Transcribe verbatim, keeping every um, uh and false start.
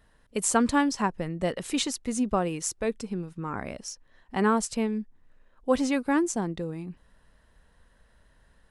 It sometimes happened that officious busybodies spoke to him of Marius, and asked him, "What is your grandson doing?"